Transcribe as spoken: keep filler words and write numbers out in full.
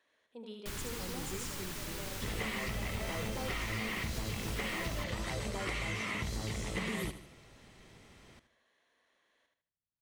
Indeed, it seems necessary.